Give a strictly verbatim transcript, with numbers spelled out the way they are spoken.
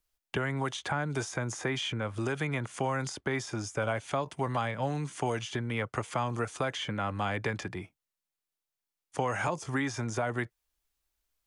during which time the sensation of living in foreign spaces that I felt were my own forged in me a profound reflection on my identity. For health reasons I returned